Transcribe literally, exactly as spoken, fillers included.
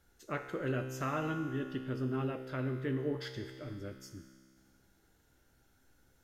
aktueller Zahlen wird die Personalabteilung den Rotstift ansetzen.